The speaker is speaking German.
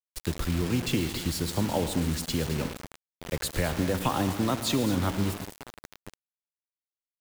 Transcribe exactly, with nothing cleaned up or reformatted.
Priorität, hieß es vom Außenministerium. Experten der Vereinten Nationen hatten die